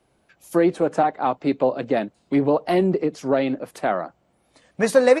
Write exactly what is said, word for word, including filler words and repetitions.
free to attack our people again. We will end its reign of terror. Mister Levy